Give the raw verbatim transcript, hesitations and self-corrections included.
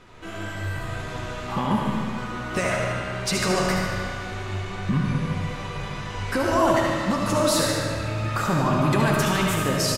Huh? There, take a look. Hmm? Go on, look closer. Come on, we don't have time for this.